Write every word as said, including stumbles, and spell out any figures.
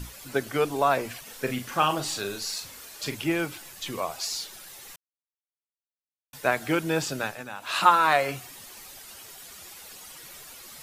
the good life that he promises to give to us. That goodness and that, and that high